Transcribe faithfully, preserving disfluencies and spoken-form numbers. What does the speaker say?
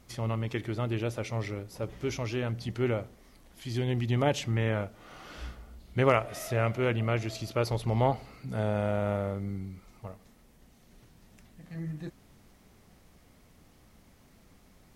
Si on en met quelques-uns, déjà, ça change, ça peut changer un petit peu la physionomie du match, mais, euh, mais voilà, c'est un peu à l'image de ce qui se passe en ce moment. Euh, voilà.